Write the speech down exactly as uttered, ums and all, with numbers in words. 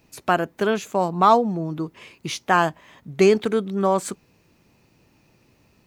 para transformar o mundo está dentro do nosso